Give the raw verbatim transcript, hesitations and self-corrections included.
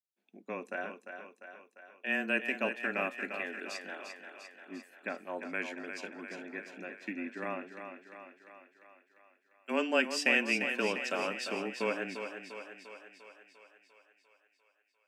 We'll go with that. And I think I'll turn off the canvas now. We've gotten all the measurements that we're going to get from that two D drawing. No one likes sanding fillets on, so we'll go ahead and